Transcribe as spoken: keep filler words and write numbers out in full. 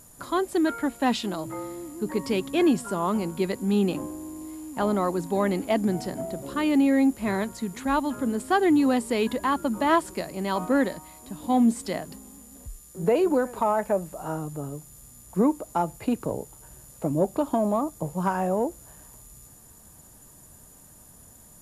consummate professional who could take any song and give it meaning. Eleanor was born in Edmonton to pioneering parents who traveled from the southern U S A to Athabasca in Alberta to homestead. They were part of, of a group of people from Oklahoma, Ohio,